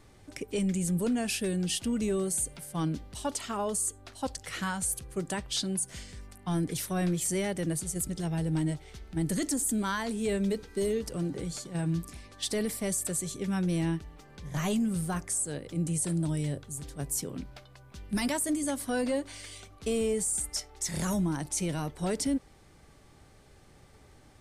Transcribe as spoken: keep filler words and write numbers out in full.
In diesen wunderschönen Studios von Podhouse Podcast Productions. Und ich freue mich sehr, denn das ist jetzt mittlerweile meine, mein drittes Mal hier mit Bild. Und ich ähm, stelle fest, dass ich immer mehr reinwachse in diese neue Situation. Mein Gast in dieser Folge ist Traumatherapeutin.